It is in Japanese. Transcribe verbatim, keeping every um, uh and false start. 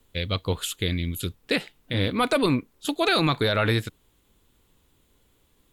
えー、バックオフィス系に移って、えー、まあ多分そこではうまくやられてた。